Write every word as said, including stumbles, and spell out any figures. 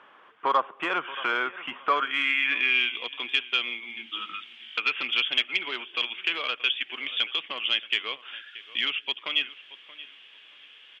Po raz pierwszy w historii, odkąd jestem prezesem Zrzeszenia Gmin Województwa Lubuskiego, ale też i burmistrzem Krosna Odrzańskiego, już pod koniec